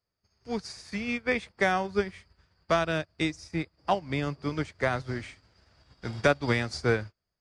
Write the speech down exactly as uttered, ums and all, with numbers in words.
possíveis causas para esse aumento nos casos da doença